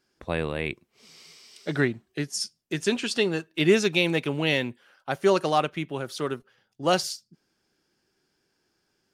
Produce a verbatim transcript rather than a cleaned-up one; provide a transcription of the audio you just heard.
play late. Agreed. It's it's interesting that it is a game they can win. I feel like a lot of people have sort of less